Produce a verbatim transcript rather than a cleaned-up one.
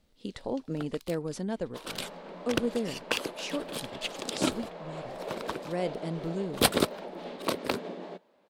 He told me that there was another river, over there, short to it, sweet water, red and blue.